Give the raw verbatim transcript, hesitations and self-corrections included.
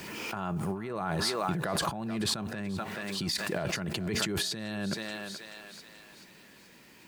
um, realize, realize either God's calling you to something, something He's uh, trying to convict you of sin, sin